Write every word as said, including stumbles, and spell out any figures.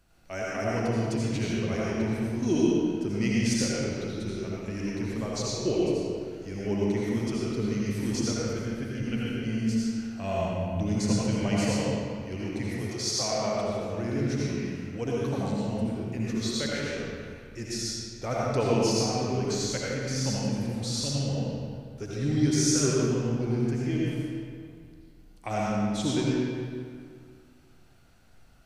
I, I want to teach it, but I don't know to make step to, to, to, you're looking for that support. You know, looking for to, to make the first step, even if it means um, doing something myself. You're looking for it to start out really truly. What it comes on with introspection, it's that double standard of expecting something from someone that you yourself are not willing to give. And so that